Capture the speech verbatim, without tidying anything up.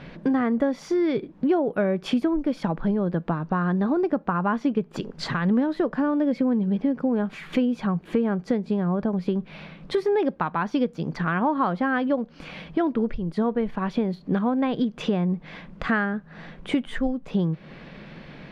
男的是幼儿其中一个小朋友的爸爸，然后那个爸爸是一个警察。你们要是有看到那个新闻，你们一定会跟我一样非常非常震惊然后痛心。就是那个爸爸是一个警察，然后好像他用用毒品之后被发现，然后那一天他去出庭，